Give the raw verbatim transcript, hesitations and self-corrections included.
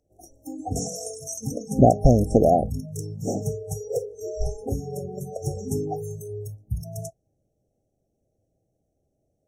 Not paying for that.